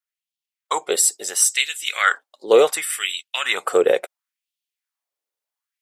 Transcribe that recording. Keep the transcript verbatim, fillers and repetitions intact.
Opus is a state-of-the-art, royalty-free audio codec.